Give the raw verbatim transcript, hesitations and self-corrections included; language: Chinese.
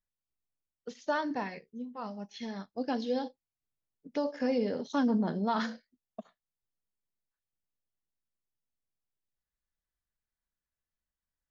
三百英镑，我天啊，我感觉都可以换个门了。